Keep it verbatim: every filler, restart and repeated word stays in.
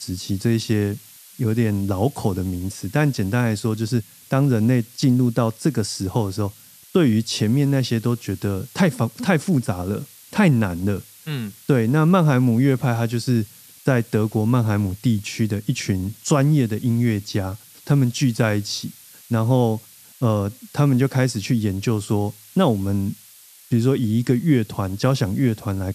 子期这些有点老口的名词，但简单来说就是当人类进入到这个时候的时候，对于前面那些都觉得太太复杂了，太难了。嗯，对。那曼海姆乐派它就是在德国曼海姆地区的一群专业的音乐家，他们聚在一起，然后呃，他们就开始去研究说，那我们比如说以一个乐团交响乐团来